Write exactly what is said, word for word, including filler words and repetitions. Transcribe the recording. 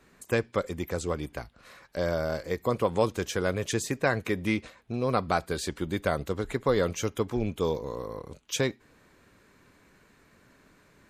step e di casualità, eh, e quanto a volte c'è la necessità anche di non abbattersi più di tanto, perché poi a un certo punto eh, c'è